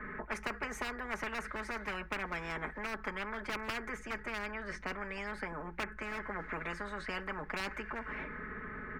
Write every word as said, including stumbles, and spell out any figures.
está pensando en hacer las cosas de hoy para mañana. No, tenemos ya más de siete años de estar unidos en un partido como Progreso Social Democrático